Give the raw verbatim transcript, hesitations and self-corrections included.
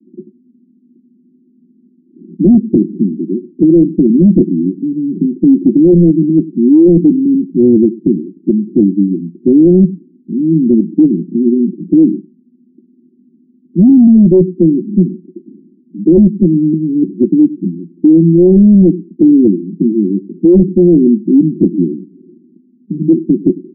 Most candidates select an interview having completed all the coordinate or research into the employer and the job they want to do. When members start back, based on my observations from their own experience as a qualified interview, and it's a